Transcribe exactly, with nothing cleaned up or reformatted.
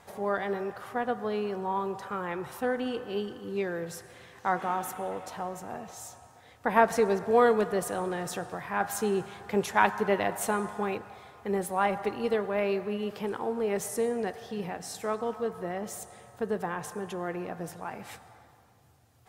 For an incredibly long time, thirty-eight years, our gospel tells us. Perhaps he was born with this illness, or perhaps he contracted it at some point in his life, but either way, we can only assume that he has struggled with this for the vast majority of his life.